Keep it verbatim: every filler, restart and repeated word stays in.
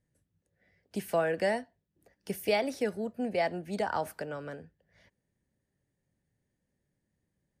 Die Folge: Gefährliche Routen werden wieder aufgenommen.